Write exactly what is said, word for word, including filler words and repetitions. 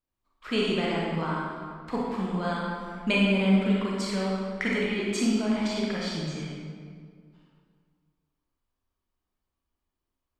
회기바람과 폭풍과 맹렬한 불꽃으로 그들을 징벌하실 것인즉